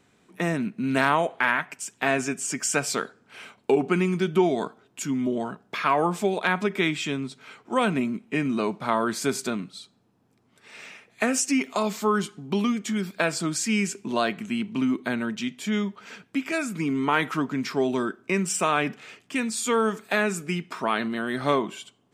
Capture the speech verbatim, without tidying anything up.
and now acts as its successor, opening the door to more powerful applications running in low-power systems. S T offers Bluetooth S O Cs like the Blue Energy two because the microcontroller inside can serve as the primary host.